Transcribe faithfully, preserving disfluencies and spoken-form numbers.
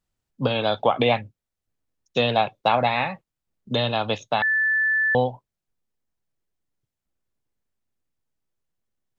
B là quạ đen, C là táo đá, D là vẹt.